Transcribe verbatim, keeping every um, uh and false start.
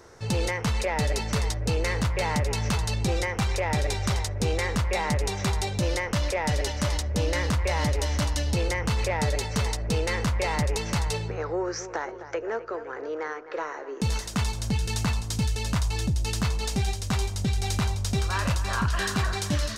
Nina Kravitz, Nina Kravitz, Nina Kravitz, Nina Kravitz, Nina Kravitz, Nina Kravitz, Nina Kravitz, Nina Kravitz. Me gusta el techno como a Nina Kravitz.